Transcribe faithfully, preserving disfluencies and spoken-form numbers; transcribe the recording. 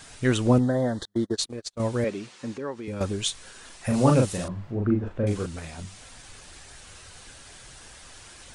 Here's one man to be dismissed already, and there will be others, and one of them will be the favored man.